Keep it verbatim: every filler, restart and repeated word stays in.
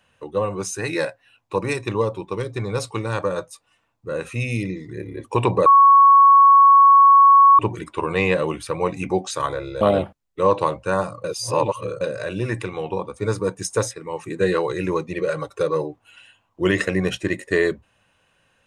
او جامعه، بس هي طبيعه الوقت وطبيعه ان الناس كلها بقت بقى في ال- ال- الكتب بقت كتب الكترونيه او اللي بيسموها الاي بوكس على ال- على اه. الموبايلات وعلى بتاع الصاله. قللت الموضوع ده، في ناس بقت تستسهل، ما هو في ايديا، هو ايه اللي يوديني بقى مكتبه و... وليه يخليني اشتري كتاب؟